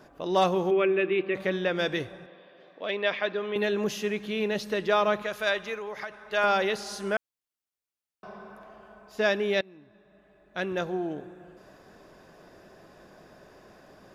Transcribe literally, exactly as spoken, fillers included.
فالله هو الذي تكلم به. وإن أحد من المشركين استجارك فأجره حتى يسمع. ثانياً أنه